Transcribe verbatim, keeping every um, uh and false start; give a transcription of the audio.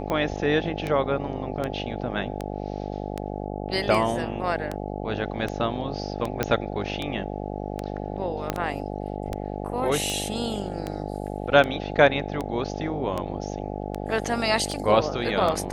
conhecer, a gente joga num, num cantinho também. Beleza, então, bora. Hoje já começamos. Vamos começar com coxinha? Boa, vai. Coxinha. Pra mim ficaria entre o gosto e o amo, assim. Eu também acho que gosto. Gosto e eu amo. Gosto.